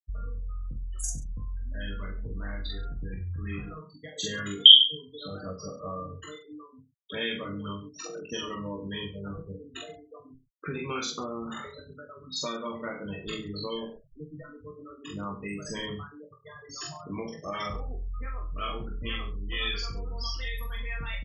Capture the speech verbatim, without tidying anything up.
Everybody for Magic, Lee, Jerry, shout out to uh, everybody, you know, I can't remember all the names and everything. Pretty much uh, started off rapping at eight years old. Now I'm eighteen. The most uh, what I overcame over the years was